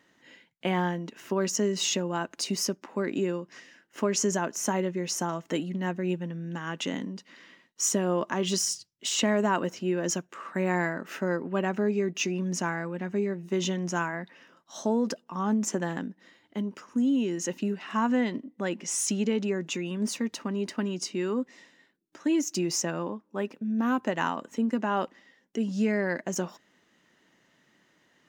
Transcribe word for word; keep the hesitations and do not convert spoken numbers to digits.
and forces show up to support you, forces outside of yourself that you never even imagined. So I just share that with you as a prayer for whatever your dreams are, whatever your visions are. Hold on to them. And please, if you haven't like seeded your dreams for twenty twenty-two, please do so. Like map it out. Think about the year as a whole.